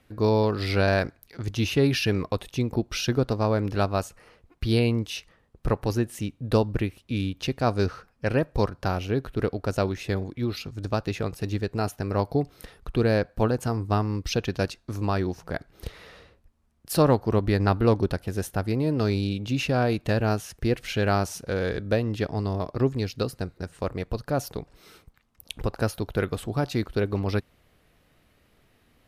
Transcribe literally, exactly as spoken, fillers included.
Tego, że w dzisiejszym odcinku przygotowałem dla Was pięć propozycji dobrych i ciekawych reportaży, które ukazały się już w dwa tysiące dziewiętnastym roku, które polecam Wam przeczytać w majówkę. Co roku robię na blogu takie zestawienie, no i dzisiaj, teraz, pierwszy raz y, będzie ono również dostępne w formie podcastu. Podcastu, którego słuchacie i którego możecie